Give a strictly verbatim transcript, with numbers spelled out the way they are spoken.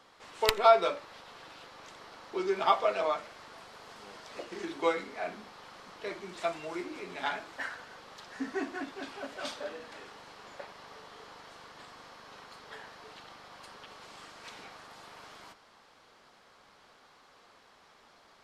for father within half an hour. He is going and taking some muri in hand.